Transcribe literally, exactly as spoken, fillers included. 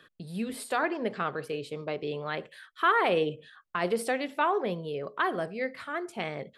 you starting the conversation by being like, hi, I just started following you. I love your content.